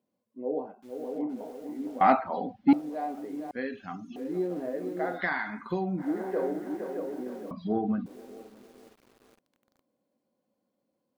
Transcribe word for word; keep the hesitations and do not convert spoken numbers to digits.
ngũ hành ngũ kim một thủy hỏa thổ tiên gan tỵ phế thận, liên hệ với cả càn khôn vũ trụ vô minh.